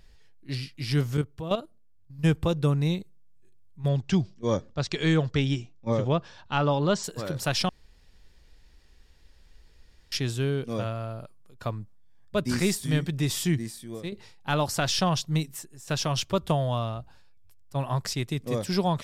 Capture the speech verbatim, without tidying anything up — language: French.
je veux pas ne pas donner mon tout. Ouais. Parce qu'eux ont payé. Ouais. Tu vois? Alors là, c'est, ouais. comme ça change chez eux, ouais. euh, comme pas déçu. Triste, mais un peu déçu. déçu ouais. Alors ça change, mais ça change pas ton, euh, ton anxiété. Tu es ouais. toujours anxieux.